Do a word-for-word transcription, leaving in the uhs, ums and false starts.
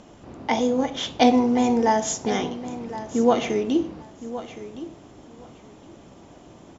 I watched Ant-Man last night. You watch already?